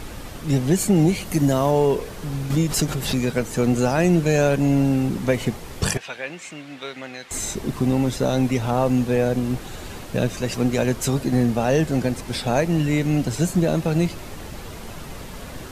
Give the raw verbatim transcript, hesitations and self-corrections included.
Wir wissen nicht genau, wie zukünftige Generationen sein werden, welche Präferenzen, würde man jetzt ökonomisch sagen, die haben werden. Ja, vielleicht wollen die alle zurück in den Wald und ganz bescheiden leben. Das wissen wir einfach nicht.